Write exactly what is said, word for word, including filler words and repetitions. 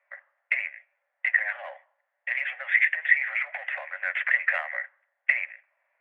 één. Ik herhaal. Er is een assistent die verzoek ontvangen uit spreekkamer. één.